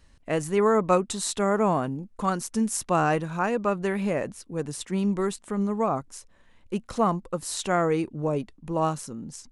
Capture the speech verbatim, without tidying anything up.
As they were about to start on, Constance spied, high above their heads, where the stream burst from the rocks, a clump of starry white blossoms.